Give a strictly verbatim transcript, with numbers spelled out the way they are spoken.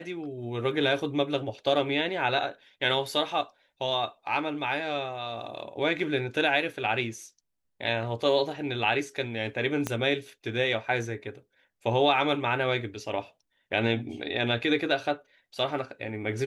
عادي، والراجل هياخد مبلغ محترم يعني. على يعني هو الصراحة هو عمل معايا واجب، لأن طلع عارف العريس. يعني هو طلع واضح إن العريس كان يعني تقريبا زمايل في ابتدائي أو حاجة زي كده. فهو عمل معانا واجب بصراحة. يعني يعني أنا كده كده أخدت بصراحة. أنا يعني ما